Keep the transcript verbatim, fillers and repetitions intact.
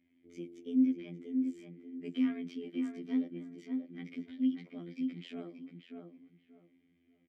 its independence, the guarantee of its development, and complete quality control.